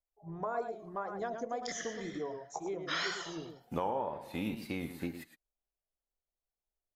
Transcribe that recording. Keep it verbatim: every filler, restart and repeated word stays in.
Mai, mai, neanche mai visto un video? Sì, un video sì. No, sì, sì, sì.